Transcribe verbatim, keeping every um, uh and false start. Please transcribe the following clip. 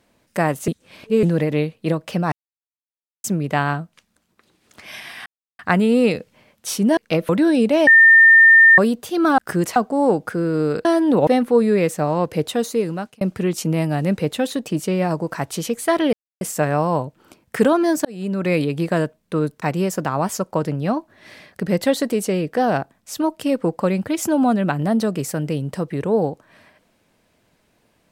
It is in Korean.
까지 이 노래를 이렇게 마쳤습니다. 아니 지난 월요일에 저희 팀하고 그 차고 그 한 워크앤포유에서 배철수의 음악 캠프를 진행하는 배철수 디제이하고 같이 식사를 했어요. 그러면서 이 노래 얘기가 또 자리에서 나왔었거든요. 그 배철수 디제이가 스모키의 보컬인 크리스 노먼을 만난 적이 있었는데 인터뷰로